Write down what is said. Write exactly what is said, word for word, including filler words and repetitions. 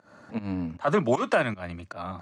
음. 다들 모였다는 거 아닙니까?